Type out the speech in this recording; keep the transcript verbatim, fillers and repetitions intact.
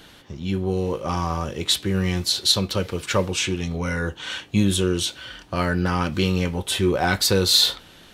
you will uh, experience some type of troubleshooting where users are not being able to access